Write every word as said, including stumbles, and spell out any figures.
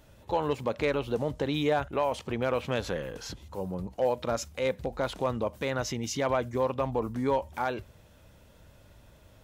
con los Vaqueros de Montería los primeros meses. Como en otras épocas, cuando apenas iniciaba, Jordan volvió al